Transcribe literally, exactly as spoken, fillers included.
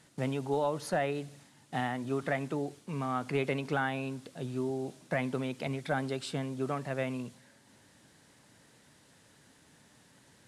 When you go outside and you're trying to um, create any client, you trying to make any transaction, you don't have any